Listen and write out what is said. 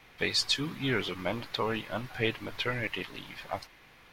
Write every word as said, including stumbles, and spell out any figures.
faced two years of mandatory unpaid maternity leave after